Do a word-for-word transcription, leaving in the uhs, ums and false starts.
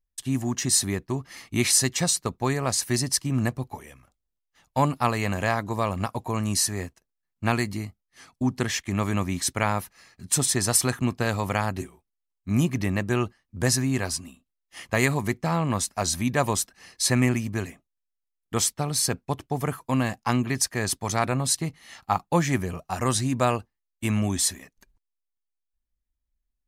vůči světu, jež se často pojila s fyzickým nepokojem. On ale jen reagoval na okolní svět, na lidi, útržky novinových zpráv, cosi zaslechnutého v rádiu. Nikdy nebyl bezvýrazný. Ta jeho vitálnost a zvídavost se mi líbily. Dostal se pod povrch oné anglické spořádanosti a oživil a rozhýbal i můj svět.